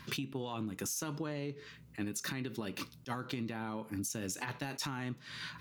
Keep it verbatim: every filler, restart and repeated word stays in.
people on like a subway, and it's kind of like darkened out and says, at that time,